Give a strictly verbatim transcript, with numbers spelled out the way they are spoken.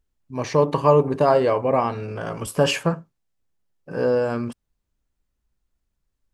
مشروع التخرج بتاعي عبارة عن مستشفى.